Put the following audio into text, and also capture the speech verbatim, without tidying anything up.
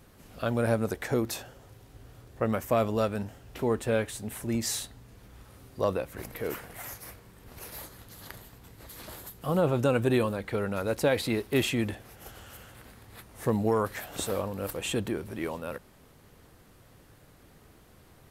I'm going to have another coat, probably my five eleven Gore-Tex and fleece. Love that freaking coat. I don't know if I've done a video on that coat or not. That's actually issued from work, so I don't know if I should do a video on that.